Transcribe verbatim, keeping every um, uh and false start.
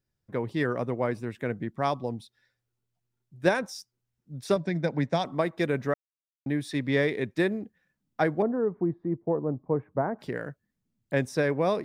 go here. Otherwise, there's going to be problems. That's something that we thought might get addressed in the new C B A. It didn't. I wonder if we see Portland push back here and say, well,